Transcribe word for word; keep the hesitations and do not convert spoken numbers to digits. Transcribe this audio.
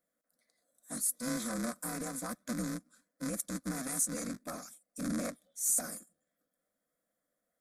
I still have no idea what to do next with my Raspberry Pi. Email, Sign.